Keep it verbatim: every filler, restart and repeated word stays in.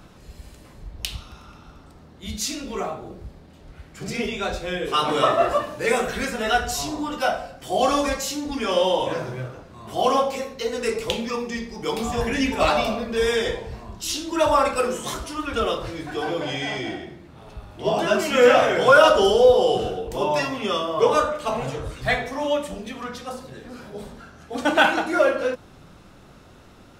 이 친구라고. 종민이가 제일 바보야. 내가 그래서 내가 친구니까 버럭의 친구면 버럭 했는데 경경도 있고 명수 형도 그러니까. 있고 많이 있는데 친구라고 하니까 확 줄어들잖아 그 영역이. 너 때문이야. 너야 너. 너 때문이야. 너가 다 보죠. 백 퍼센트 종지부를 찍었습니다.